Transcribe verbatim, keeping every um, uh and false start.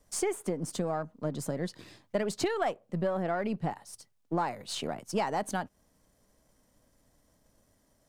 insistence to our legislators that it was too late. The bill had already passed. Liars, she writes. Yeah, that's not